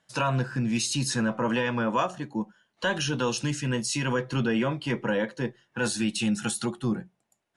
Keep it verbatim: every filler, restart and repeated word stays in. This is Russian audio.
иностранных инвестиций, направляемые в Африку, также должны финансировать трудоемкие проекты развития инфраструктуры.